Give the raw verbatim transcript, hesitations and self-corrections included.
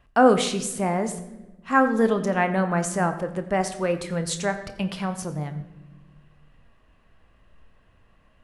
Oh, she says, how little did I know myself of the best way to instruct and counsel them.